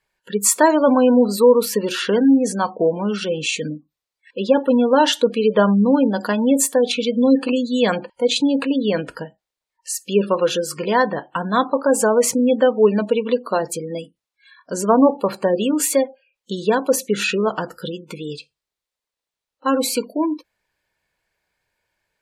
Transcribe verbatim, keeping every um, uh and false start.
представила моему взору совершенно незнакомую женщину. Я поняла, что передо мной наконец-то очередной клиент, точнее клиентка. С первого же взгляда она показалась мне довольно привлекательной. Звонок повторился, и я поспешила открыть дверь. Пару секунд